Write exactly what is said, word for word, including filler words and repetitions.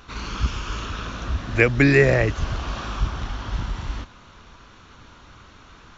Да блять.